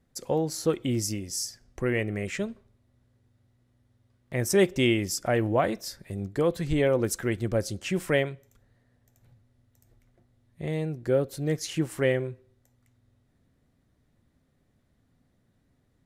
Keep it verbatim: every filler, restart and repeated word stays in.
It also is preview animation. And select is eye white and go to here. Let's create new button keyframe. And go to next keyframe.